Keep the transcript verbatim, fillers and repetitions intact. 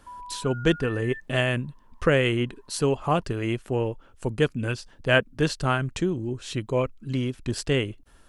so bitterly and prayed so heartily for forgiveness that this time too she got leave to stay.